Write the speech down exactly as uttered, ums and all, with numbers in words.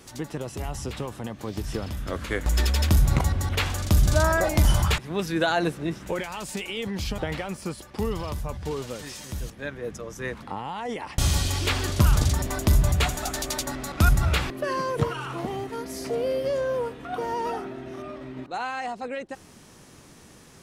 Bitte das erste Tor von der Position. Okay. Nein! Ich muss wieder alles richten. Oder hast du eben schon dein ganzes Pulver verpulvert? Das werden wir jetzt auch sehen. Ah ja. Bye, have a great time.